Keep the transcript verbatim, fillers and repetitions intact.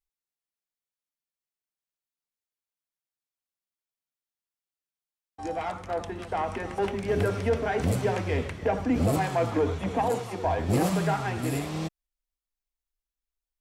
Wir warten auf den Start, der motiviert der vierunddreißigjährige. Der fliegt noch einmal kurz, die Faust geballt, erster Gang eingelegt.